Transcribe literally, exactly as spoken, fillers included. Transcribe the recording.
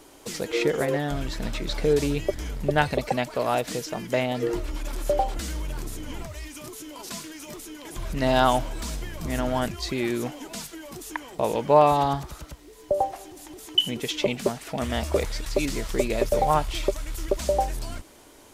Looks like shit right now. I'm just gonna choose Cody. I'm not gonna connect the live because I'm banned. Now, you're gonna want to blah blah blah. Let me just change my format quick so it's easier for you guys to watch.